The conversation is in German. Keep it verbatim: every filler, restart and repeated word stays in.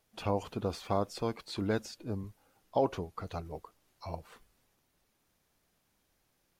Tauchte das Fahrzeug zuletzt im "Auto"-Katalog auf.